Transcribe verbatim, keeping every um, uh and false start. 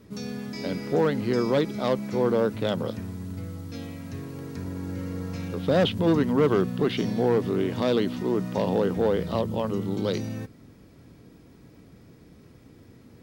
and pouring here right out toward our camera. The fast-moving river pushing more of the highly fluid Pahoehoe out onto the lake.